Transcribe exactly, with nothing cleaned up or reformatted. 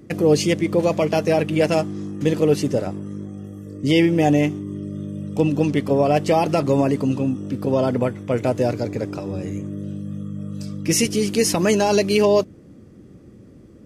Crochet pico का पलटा तैयार किया था बिल्कुल उसी तरह। ये भी मैंने कुमकुम पिको वाला, चार धागों वाली कुमकुम पिको वाला पलटा तैयार करके रखा हुआ है। किसी चीज की समझ ना लगी हो